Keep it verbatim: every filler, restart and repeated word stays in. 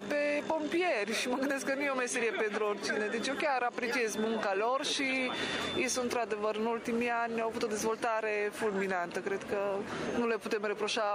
pe pompieri și mă gândesc că nu e o meserie pentru oricine. Deci eu chiar apreciez munca lor și ei sunt, într-adevăr, în ultimii ani au avut o dezvoltare fulminantă. Cred că nu le putem reproșa